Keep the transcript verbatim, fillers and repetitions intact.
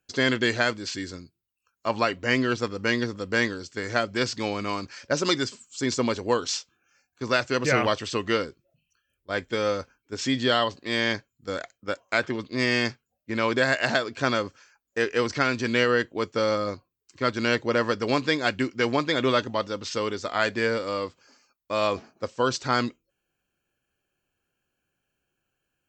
standard they have this season of like bangers of the bangers of the bangers. They have this going on. That's what makes this seem so much worse. Because last three episodes yeah. we watched were so good. Like the the C G I was eh, the the acting was eh, you know, that had kind of it, it was kind of generic with the kind of generic whatever. The one thing I do the one thing I do like about the episode is the idea of uh the first time